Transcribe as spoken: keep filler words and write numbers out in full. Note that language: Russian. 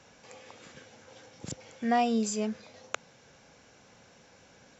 на изи